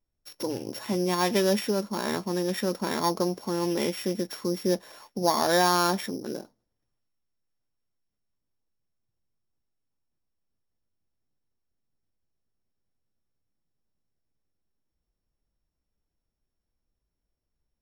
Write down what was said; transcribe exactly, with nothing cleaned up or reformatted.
总参加这个社团，然后那个社团，然后跟朋友没事就出去玩儿啊什么的。